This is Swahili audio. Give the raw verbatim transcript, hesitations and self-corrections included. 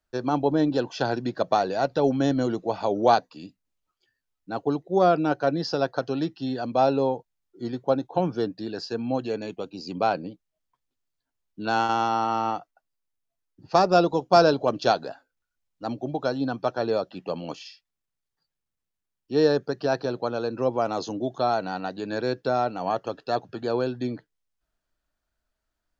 E, mambo mengi yalikushaharibika pale, hata umeme ulikuwa hauwaki, na kulikuwa na kanisa la Katoliki ambalo ilikuwa ni convent ile sehemu moja inaitwa Kizimbani, na father alikuwa pale alikuwa Mchaga, namkumbuka jina mpaka leo akiitwa Moshi. Yeye peke yake alikuwa na Land Rover anazunguka na na generator na watu wakitaka kupiga welding.